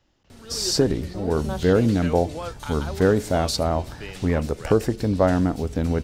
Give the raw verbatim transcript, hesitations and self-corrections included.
city. We're very nimble, we're very facile, we have the perfect environment within which